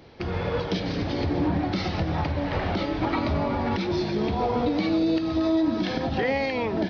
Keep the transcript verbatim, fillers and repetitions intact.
Gene!